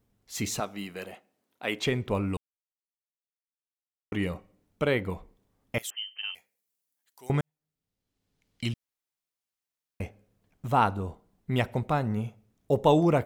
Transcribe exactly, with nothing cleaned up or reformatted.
Si sa vivere. Hai cento all'ora. Prego. È su te. Come? Il... Vado. Mi accompagni? Ho paura che...